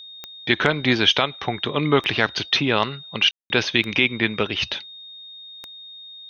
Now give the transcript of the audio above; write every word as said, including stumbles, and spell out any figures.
Wir können diese Standpunkte unmöglich akzeptieren und stimmen deswegen gegen den Bericht.